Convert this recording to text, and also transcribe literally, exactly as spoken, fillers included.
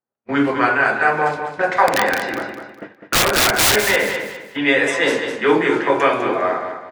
ငွေပမာဏတန်ပေါင်းနှစ်ထောင်နဲ့ရှိပါတယ်။နောက်တစ်ခါတိုင်းနဲ့ဒီနေ့အဆင့်ရုံးတွေကိုထောက်ပံ့ဖို့က